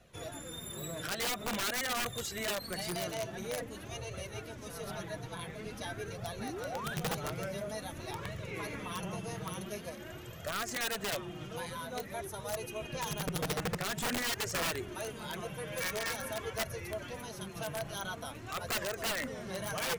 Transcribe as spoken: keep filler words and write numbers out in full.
खाली आपको मारे या और कुछ लिया आपका? नहीं, नहीं, लिए कुछ मैंने लेने की कोशिश कर रहे थे, मैं ऑटो की चाबी निकाल रहे थे, जब मैं रख लिया, खाली मारते गए मारते गए। कहाँ से आ रहे थे आप? मैं आमिरपेट सवारी छोड़ के आ रहा था। कहाँ छोड़ने आए थे सवारी? मैं आमिरपेट पे छोड़ के सब इधर से छोड़ के मैं शमशाबाद जा रहा था। आपका घर कहाँ है? मेरा